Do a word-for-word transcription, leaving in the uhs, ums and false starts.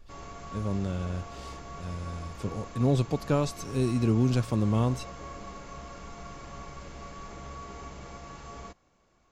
Van, uh, uh, voor in onze podcast, uh, iedere woensdag van de maand...